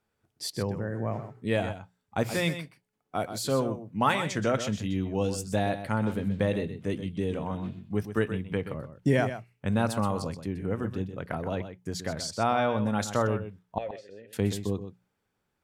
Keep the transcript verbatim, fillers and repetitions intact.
still, still very well. well. Yeah. yeah. I think, uh, so my introduction to you was that kind of embedded that you did on with Brittany Bickard. Yeah. yeah. And that's when I was like, dude, whoever did, like, I like this guy's style. And then I started, obviously, Facebook,